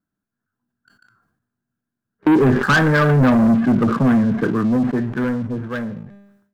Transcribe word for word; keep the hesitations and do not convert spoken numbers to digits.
He is primarily known through the coins that were minted during his reign.